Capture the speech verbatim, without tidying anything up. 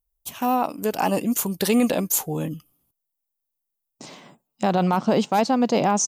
Ja, wird eine Impfung dringend empfohlen. Ja, dann mache ich weiter mit der ersten